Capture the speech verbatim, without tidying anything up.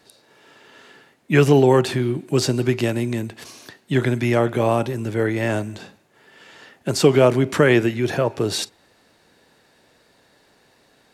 You're the Lord who was in the beginning, and you're going to be our God in the very end. And so, God, we pray that you'd help us